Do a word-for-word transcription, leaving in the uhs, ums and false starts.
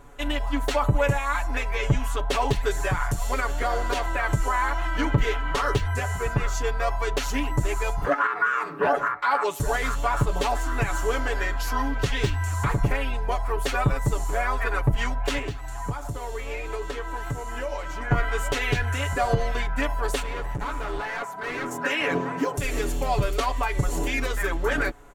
And if you fuck with I, nigga, you supposed to die. When I'm gone off that fry, you get murked. Definition of a G, nigga. I was raised by some hustle ass women and true G. I came up from selling some pounds and a few keys. My story ain't no different from yours. You understand it? The only difference is I'm the last man standing. You niggas falling off like mosquitoes in winter.